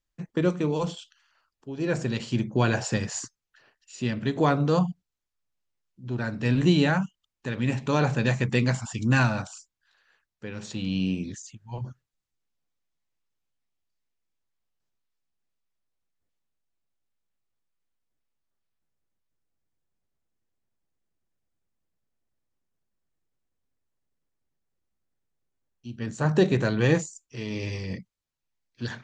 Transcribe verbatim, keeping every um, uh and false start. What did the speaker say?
pero que vos pudieras elegir cuál haces, siempre y cuando durante el día termines todas las tareas que tengas asignadas. Pero si, si vos... Y pensaste que tal vez eh, las